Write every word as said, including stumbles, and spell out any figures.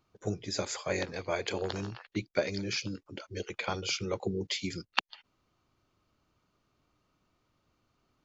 Der Höhepunkt dieser freien Erweiterungen liegt bei englischen und amerikanischen Lokomotiven.